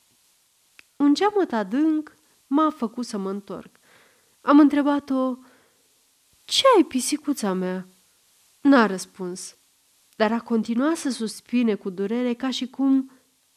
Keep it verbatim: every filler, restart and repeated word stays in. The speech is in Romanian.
Un geamăt adânc m-a făcut să mă întorc. Am întrebat-o: "Ce ai, pisicuța mea?" N-a răspuns, dar a continuat să suspine cu durere ca și cum